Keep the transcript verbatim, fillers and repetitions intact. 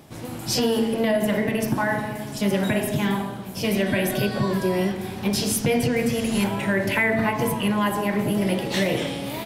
She knows everybody's part, she knows everybody's count, she knows what everybody's capable of doing, and she spends her routine and her entire practice analyzing everything to make it great.